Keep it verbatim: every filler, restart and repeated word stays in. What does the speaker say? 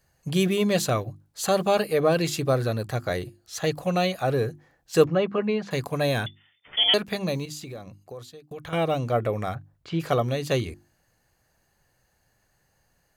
गिबि मेचआव सार्भार एबा रिसीभार जानो थाखाय सायख'नाय आरो जोबनायफोरनि सायख'नाया फेजेर-फेंनायनि सिगां गरसे गथा रां गारदावना थि खालामनाय जायो।